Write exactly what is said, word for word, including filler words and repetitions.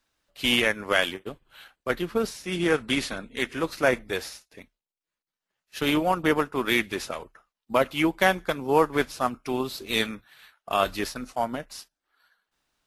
key and value. But if you see here Bison, it looks like this thing. So you won't be able to read this out. But you can convert with some tools in uh, JSON formats.